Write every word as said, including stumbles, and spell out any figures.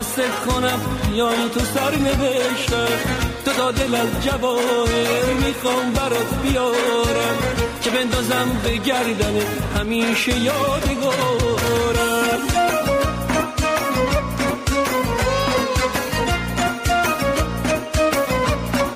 سک کنم بیای تو سر نوشتم تو تا دل از جواهر میخوام برات بیارم که بندازم به گردن همیشه یادگارم.